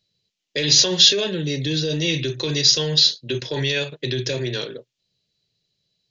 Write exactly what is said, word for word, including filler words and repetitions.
Elle sanctionne les deux années de connaissances de première et de terminale.